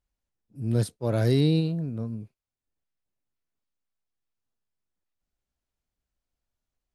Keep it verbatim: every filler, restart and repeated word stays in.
No es por ahí, no.